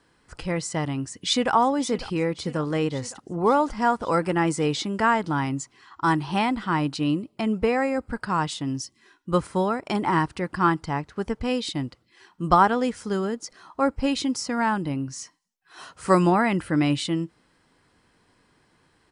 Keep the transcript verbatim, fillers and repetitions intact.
Care settings should always adhere to the latest World Health Organization guidelines on hand hygiene and barrier precautions before and after contact with a patient, bodily fluids, or patient surroundings. For more information,